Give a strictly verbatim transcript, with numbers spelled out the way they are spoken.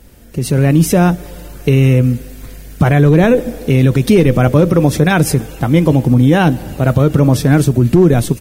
que se organiza eh, para lograr eh, lo que quiere, para poder promocionarse también como comunidad, para poder promocionar su cultura, su